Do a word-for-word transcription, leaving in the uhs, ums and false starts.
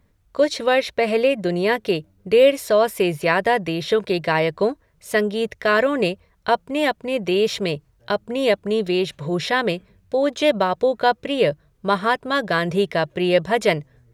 कुछ वर्ष पहले दुनिया के डेढ़ सौ से ज्यादा देशों के गायकों, संगीतकारों ने अपने अपने देश में, अपनी अपनी वेशभूषा में पूज्य बापू का प्रिय, महात्मा गांधी का प्रिय भजन